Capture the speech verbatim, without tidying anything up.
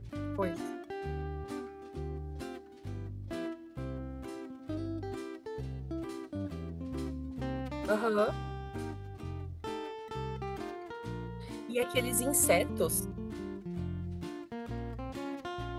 Pois. Aham. E aqueles insetos